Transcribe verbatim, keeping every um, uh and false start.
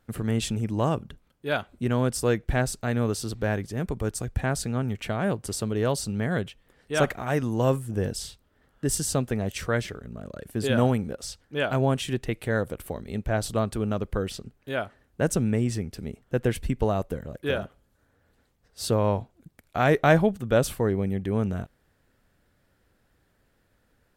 information he loved. Yeah. You know, it's like pass. I know this is a bad example, but it's like passing on your child to somebody else in marriage. Yeah. It's like, I love this. This is something I treasure in my life, is yeah. knowing this. Yeah. I want you to take care of it for me and pass it on to another person. Yeah. That's amazing to me that there's people out there like yeah. that. So I, I hope the best for you when you're doing that.